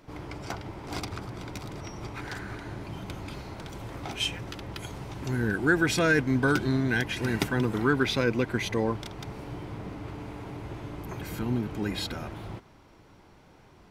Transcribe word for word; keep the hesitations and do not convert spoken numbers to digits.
We're at Riverside and Burton, actually in front of the Riverside liquor store. Filming a police stop.